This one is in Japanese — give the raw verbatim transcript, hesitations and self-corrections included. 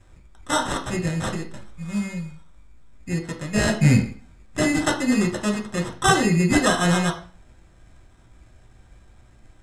油断するということで、展示作品に使ってある指があらな。